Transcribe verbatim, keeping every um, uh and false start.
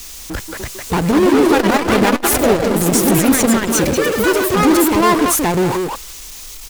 Подумай, когда растет, здесь матери, будет плакать старуха.